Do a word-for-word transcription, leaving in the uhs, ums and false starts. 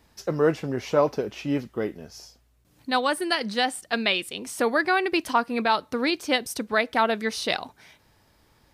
Emerge from your shell to achieve greatness. Now, wasn't that just amazing? So we're going to be talking about three tips to break out of your shell.